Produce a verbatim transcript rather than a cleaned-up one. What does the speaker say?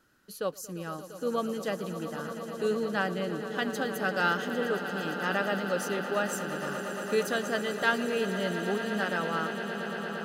수 없으며 흠없는 자들입니다. 그 후 나는 한 천사가 하늘 높이 날아가는 것을 보았습니다. 그 천사는 땅 위에 있는 모든 나라와